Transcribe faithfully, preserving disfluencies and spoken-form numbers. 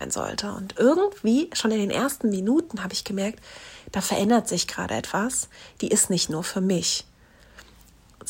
sollte. Und irgendwie, schon in den ersten Minuten habe ich gemerkt, da verändert sich gerade etwas, die ist nicht nur für mich.